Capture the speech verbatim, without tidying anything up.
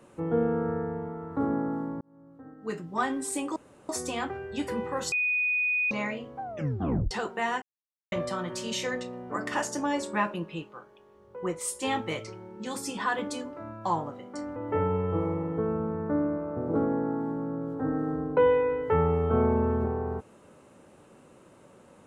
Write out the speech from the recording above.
With one single stamp, you can personalize a tote bag, print on a t-shirt, or customize wrapping paper. With Stamp It, you'll see how to do all of it.